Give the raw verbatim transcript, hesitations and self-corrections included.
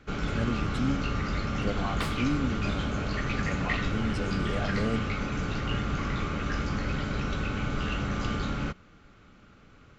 كانوا يوتيوب، كانوا عاملين كانوا عاملين زي إعلان